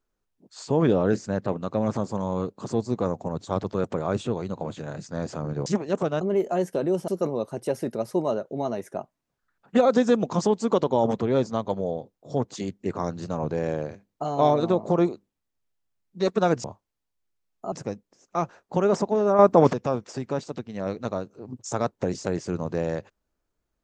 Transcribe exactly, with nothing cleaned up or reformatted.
そういう意味ではあれですね。多分中村さん、その仮想通貨のこのチャートとやっぱり相性がいいのかもしれないですね。そういう意味では。自分、やっぱりな、あんまり、あれですか、両者通貨の方が勝ちやすいとか、そうまで思わないですか？いや、全然もう仮想通貨とかはもうとりあえずなんかもう放置って感じなので、あ、でもこあれ、で、やっぱなんか、あ、ですか、あ、これがそこだなと思って多分追加したときには、なんか下がったりしたりするので、